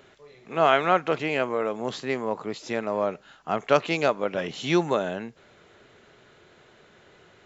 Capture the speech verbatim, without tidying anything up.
No, I'm not talking about a Muslim or Christian or what. I'm talking about a human